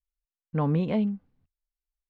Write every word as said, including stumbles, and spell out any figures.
normering